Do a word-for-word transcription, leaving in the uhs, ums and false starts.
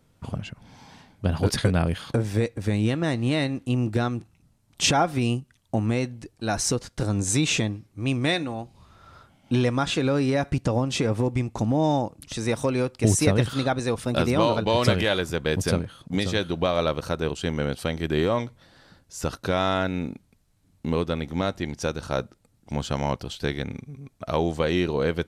נכון שם. ואנחנו צריכים להעריך. ויהיה מעניין אם גם צ'אבי עומד לעשות טרנזישן ממנו למה שלא יהיה הפתרון שיבוא במקומו, שזה יכול להיות כסי, תכף ניגע בזה או פרנקי די יונג. אז בואו נגיע לזה בעצם. מי שדובר עליו, אחד היורשים באמת, פרנקי די יונג, שחקן מאוד אניגמטי מצד אחד, כמו שאמר אלטר שטגן, אהוב העיר, אוהב את